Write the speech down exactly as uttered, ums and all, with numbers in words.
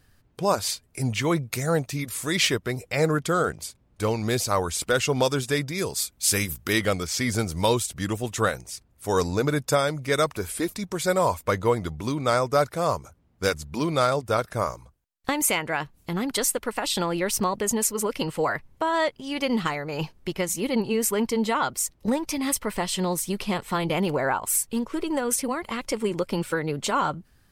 Plus, enjoy guaranteed free shipping and returns. Don't miss our special Mother's Day deals. Save big on the season's most beautiful trends. For a limited time, get up to fifty percent off by going to Blue Nile dot com. That's Blue Nile dot com. I'm Sandra, and I'm just the professional your small business was looking for. But you didn't hire me because you didn't use LinkedIn Jobs. LinkedIn has professionals you can't find anywhere else, including those who aren't actively looking for a new job,